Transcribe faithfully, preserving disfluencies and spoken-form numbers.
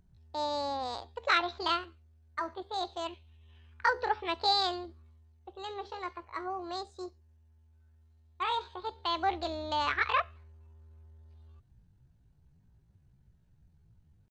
إيه تطلع رحلة أو تسافر أو تروح مكان، بتلم شنطك أهو ماشي رايح في حتة برج العقرب.